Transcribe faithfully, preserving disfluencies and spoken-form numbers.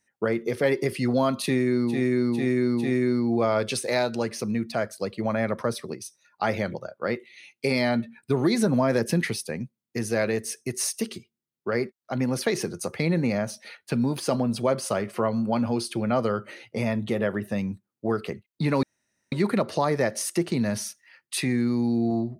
right? If if you want to to to, to uh, just add like some new text, like you want to add a press release, I handle that, right? And the reason why that's interesting is that it's it's sticky, right? I mean, let's face it, it's a pain in the ass to move someone's website from one host to another and get everything working. You know, you can apply that stickiness to